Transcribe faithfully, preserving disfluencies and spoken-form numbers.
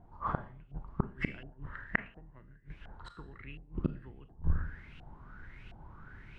Stori i fod.